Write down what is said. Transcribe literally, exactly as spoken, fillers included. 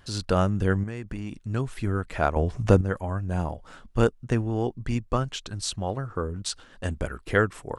is done, there may be no fewer cattle than there are now, but they will be bunched in smaller herds and better cared for.